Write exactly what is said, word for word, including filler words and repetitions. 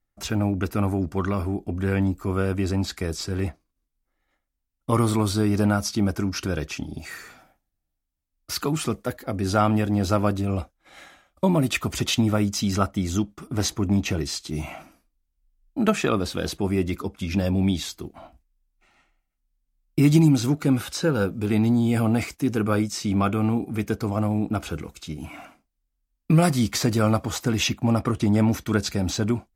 třenou betonovou podlahu obdélníkové vězeňské cely o rozloze jedenáct metrů čtverečních. Zkousl tak, aby záměrně zavadil o maličko přečnívající zlatý zub ve spodní čelisti. Došel ve své zpovědi k obtížnému místu. Jediným zvukem v cele byly nyní jeho nehty drbající Madonu vytetovanou na předloktí. Mladík seděl na posteli šikmo naproti němu v tureckém sedu